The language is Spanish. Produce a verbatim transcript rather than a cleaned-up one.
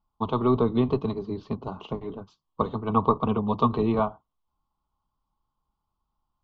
mostrar producto al cliente, tenés que seguir ciertas reglas. Por ejemplo, no puedes poner un botón que diga